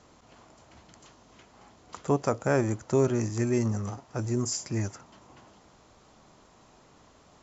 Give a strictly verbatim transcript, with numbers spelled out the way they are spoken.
кто такая виктория зеленина одиннадцать лет